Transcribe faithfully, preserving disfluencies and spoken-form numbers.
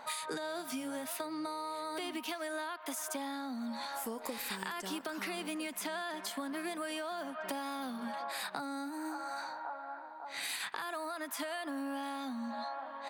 Love you if I'm on. Baby, can we lock this down? Vocal Fry dot com. I keep on craving your touch, wondering what you're about. uh, I don't wanna turn around.